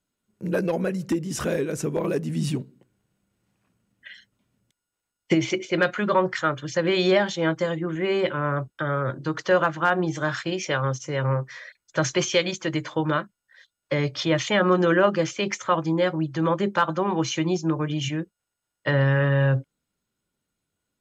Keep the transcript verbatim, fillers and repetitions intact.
la normalité d'Israël, à savoir la division. C'est ma plus grande crainte. Vous savez, hier, j'ai interviewé un, un docteur Avraham Mizrahi, c'est un, un, un spécialiste des traumas, euh, qui a fait un monologue assez extraordinaire où il demandait pardon au sionisme religieux euh,